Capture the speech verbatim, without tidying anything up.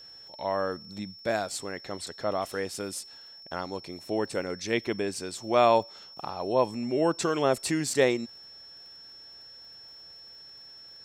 are the best when it comes to cutoff races, and I'm looking forward to it. I know Jacob is as well. Uh, we'll have more Turn Left Tuesday.